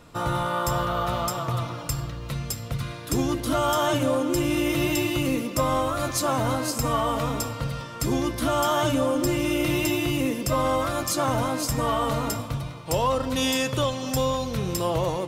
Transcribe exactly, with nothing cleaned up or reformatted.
Tutayomi bachasla, Tutayomi bachasla, Horni tong mung no